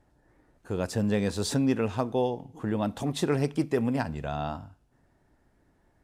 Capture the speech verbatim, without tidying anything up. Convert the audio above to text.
그가 전쟁에서 승리를 하고 훌륭한 통치를 했기 때문이 아니라